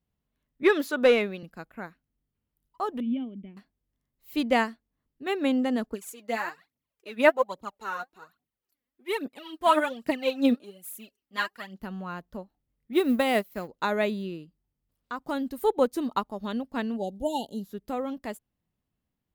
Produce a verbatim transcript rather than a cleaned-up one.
Wiem so bɛyɛ win kakra. Odu yaw da, fida, memenda na kwasi da a, ewia bɔbɔ papaapa. Wiem mpo renka n'enyim nsi na akantam atɔ. Wiem bɛyɛ fɛw ara yie. Akwantufo botum akɔhwane kwan wɔ bra nsutɔ renkasa.